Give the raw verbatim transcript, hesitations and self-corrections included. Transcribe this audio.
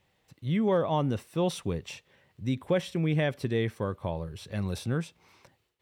You are on the Phil Switch. The question we have today for our callers and listeners